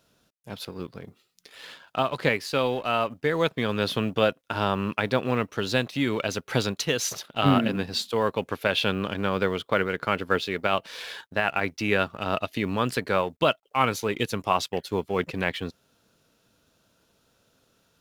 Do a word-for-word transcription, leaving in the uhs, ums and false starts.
Absolutely. Uh, okay, so uh, bear with me on this one, but um, I don't want to present you as a presentist uh, in the Mm, historical profession. I know there was quite a bit of controversy about that idea uh, a few months ago, but honestly, it's impossible to avoid connections